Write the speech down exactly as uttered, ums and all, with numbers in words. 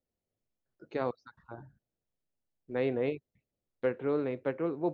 तो क्या हो सकता है? नहीं नहीं, पेट्रोल नहीं, पेट्रोल वो